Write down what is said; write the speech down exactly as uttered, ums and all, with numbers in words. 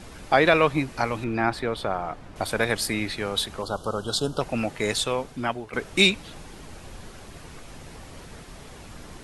a ir a los, gim- a los gimnasios a, a hacer ejercicios y cosas, pero yo siento como que eso me aburre. Y